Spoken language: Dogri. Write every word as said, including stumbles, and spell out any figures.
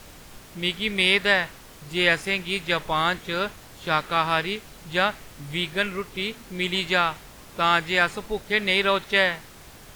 मिगी मेद ऐ जे असेंगी जापान च शाकाहारी जां वीगन रुट्टी मिली जाऽ तां जे अस भुक्खे नेईं रौह्‌चै।